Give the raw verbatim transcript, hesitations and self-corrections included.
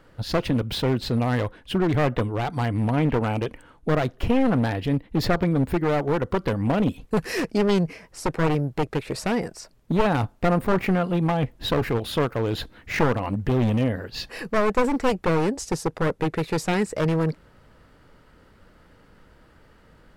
Such an absurd scenario. It's really hard to wrap my mind around it. What I can imagine is helping them figure out where to put their money. You mean supporting big picture science? Yeah, but unfortunately my social circle is short on billionaires. Well, it doesn't take billions to support big picture science. Anyone